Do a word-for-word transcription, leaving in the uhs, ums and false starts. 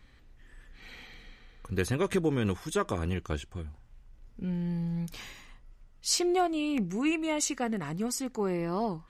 근데 생각해보면 후자가 아닐까 싶어요. 음, 십 년이 무의미한 시간은 아니었을 거예요.